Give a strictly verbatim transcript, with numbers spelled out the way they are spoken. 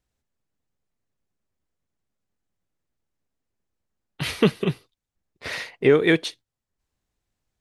Eu, eu, ti-